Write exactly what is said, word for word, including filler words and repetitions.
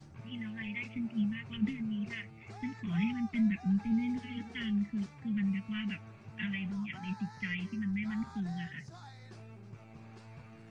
พี่น้องรายได้ฉันดีมากแล้วเดือนนี้แบบฉันขอให้มันเป็นแบบนี้ไปเรื่อยๆแล้วกันคือคือมันเรียกว่าแบบอะไรบางอย่างในจิตใจที่มันไม่มั่นคงอะค่ะ